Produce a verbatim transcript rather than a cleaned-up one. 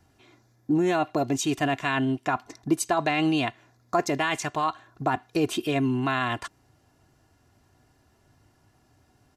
เมื่อเปิดบัญชีธนาคารกับ Digital Bank เนี่ยก็จะได้เฉพาะบัตร เอ ที เอ็ม มา